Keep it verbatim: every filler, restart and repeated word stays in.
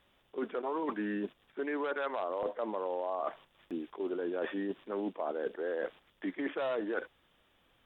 ဟိုကျွန်တော်တို့ဒီဆွေးနွေးပွဲထဲမှာတော့တမတော်ကဒီကိုယ်တည်းရရှိနှုတ်ပါတဲ့အတွက်ဒီကိစ္စရက်